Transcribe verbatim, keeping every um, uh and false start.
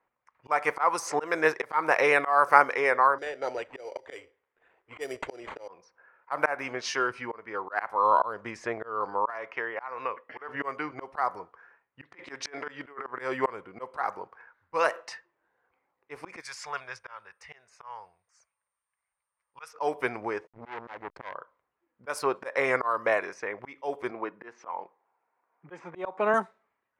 Like, if I was slimming this, if I'm the A and R, if I'm A and R man, and I'm like, yo, okay, you gave me twenty songs. I'm not even sure if you want to be a rapper or R and B singer or Mariah Carey. I don't know. Whatever you want to do, no problem. You pick your gender, you do whatever the hell you want to do, no problem. But if we could just slim this down to ten songs, let's open with Will My Guitar. That's what the A and R Matt is saying. We open with this song. This is the opener?